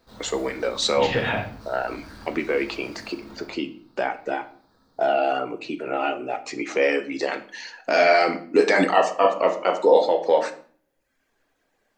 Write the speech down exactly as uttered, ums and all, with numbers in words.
for window. So yeah. um, I'll be very keen to keep to keep that that. Um, we're keeping an eye on that. To be fair with you, Dan. Um, look, Dan, I've I've I've, I've got to hop off.